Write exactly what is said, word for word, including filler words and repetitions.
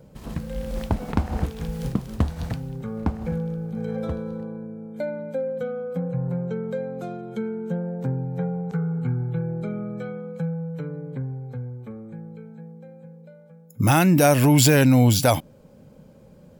من در روز نوزده